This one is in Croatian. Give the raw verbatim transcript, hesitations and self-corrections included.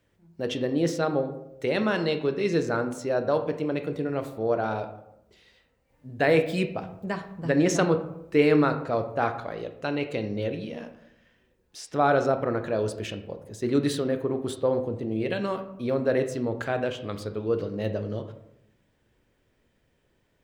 Znači da nije samo tema, nego da je zezancija, da opet ima nekontinuirana fora, da je ekipa. Da, da, da nije da. samo tema kao takva, jer ta neka energija stvara zapravo na kraju uspješan podcast. I ljudi su u neku ruku s tobom kontinuirano i onda recimo kada što nam se dogodilo nedavno,